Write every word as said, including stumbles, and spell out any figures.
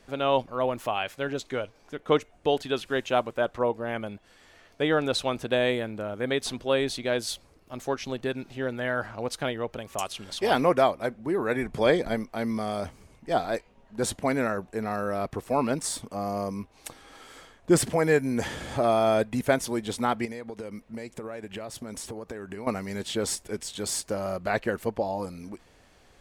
seven oh or oh and five. They're just good. Coach Bolte does a great job with that program, and they earned this one today, and uh, they made some plays. You guys unfortunately didn't here and there. Uh, what's kind of your opening thoughts from this one? Yeah, no doubt. I, we were ready to play. I'm, I'm, uh, yeah, I disappointed in our in our uh, performance. Um, disappointed in uh, defensively just not being able to make the right adjustments to what they were doing. I mean, it's just it's just uh, backyard football, and we,